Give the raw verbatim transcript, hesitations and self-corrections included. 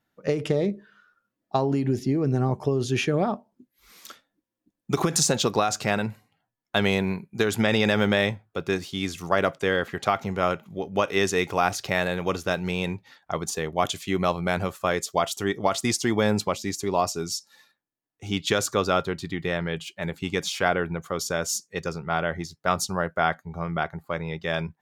A K, I'll lead with you, and then I'll close the show out. The quintessential glass cannon. I mean, there's many in M M A, but the, he's right up there. If you're talking about w- what is a glass cannon and what does that mean, I would say watch a few Melvin Manhoef fights, watch three, watch these three wins, watch these three losses. He just goes out there to do damage, and if he gets shattered in the process, it doesn't matter. He's bouncing right back and coming back and fighting again.